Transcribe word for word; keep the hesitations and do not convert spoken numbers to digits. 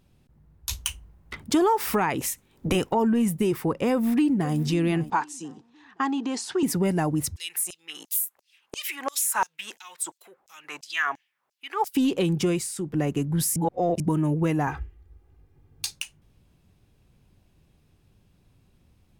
Jollof rice dey always dey for every Nigerian party, and e dey sweet wella with plenty meat. If you no sabi how to cook pounded yam, you no fit enjoy soup like egusi or ogbono wella.